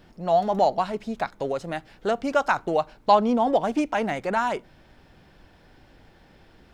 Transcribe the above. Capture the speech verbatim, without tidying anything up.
น้องมาบอกว่าให้พี่กักตัวใช่ไหมแล้วพี่ก็กักตัวตอนนี้น้องบอกให้พี่ไปไหนก็ได้